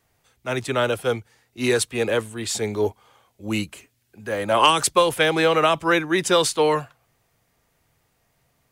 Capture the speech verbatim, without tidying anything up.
ninety-two point nine F M, E S P N, every single weekday. Now, Oxbow, family-owned and operated retail store.